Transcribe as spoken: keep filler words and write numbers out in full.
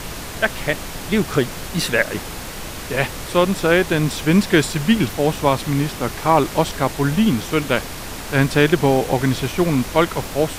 Der kan blive krig i Sverige. Ja, sådan sagde den svenske civilforsvarsminister Carl Oskar Bolin søndag, da han talte på organisationen Folk og Forsvar